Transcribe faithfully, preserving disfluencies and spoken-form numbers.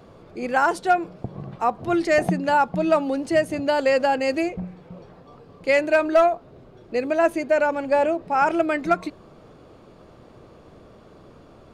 ఈ రాష్ట్రం అప్పులు చేసిందా, అప్పుల్లో ముంచేసిందా లేదా అనేది కేంద్రంలో నిర్మలా సీతారామన్ గారు పార్లమెంట్లో